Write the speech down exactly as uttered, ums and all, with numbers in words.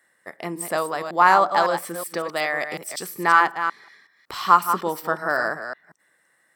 And so, like, while Ellis is still there, it's just not possible for her